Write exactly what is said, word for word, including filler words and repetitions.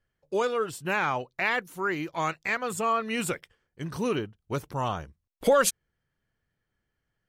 Oilers Now, ad-free on Amazon Music, included with Prime. Horse